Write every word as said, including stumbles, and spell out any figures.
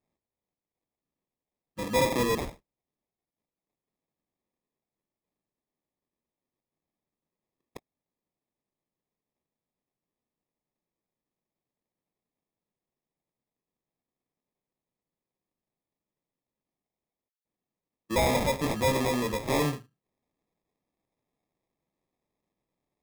لا انا حاسس دايما ان بكون